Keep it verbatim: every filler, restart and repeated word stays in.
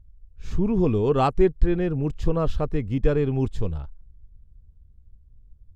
শুরু হলো রাতের ট্রেনের মূর্ছনার সাথে গিটারের মূর্ছনা